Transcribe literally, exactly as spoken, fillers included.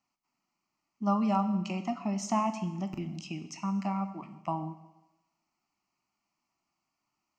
老友唔記得去沙田瀝源橋參加援報